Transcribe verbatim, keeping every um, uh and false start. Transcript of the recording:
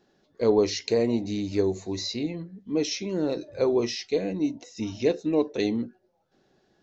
Awackan i d-iga ufus-im, mačči awackan i d-tga tnuḍt-im.